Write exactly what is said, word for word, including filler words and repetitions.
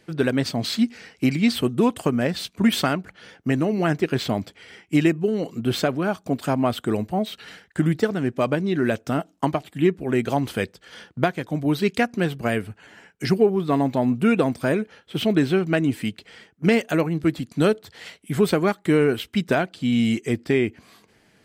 de la messe en si est lié sur d'autres messes plus simples, mais non moins intéressantes. Il est bon de savoir, contrairement à ce que l'on pense, que Luther n'avait pas banni le latin, en particulier pour les grandes fêtes. Bach a composé quatre messes brèves. Je vous propose d'en entendre deux d'entre elles. Ce sont des œuvres magnifiques. Mais alors une petite note, il faut savoir que Spita, qui était